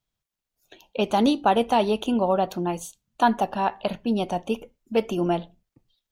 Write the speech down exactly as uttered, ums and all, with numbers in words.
Eta ni pareta haiekin gogoratu naiz, tantaka erpinetatik, beti umel.